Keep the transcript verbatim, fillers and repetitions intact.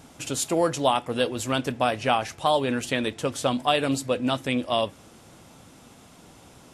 A storage locker that was rented by Josh Paul. We understand they took some items, but nothing of